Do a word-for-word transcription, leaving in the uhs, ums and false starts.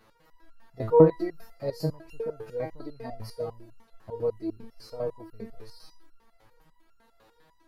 Decorative asymmetrical drapering hangs down over the sarcophagus.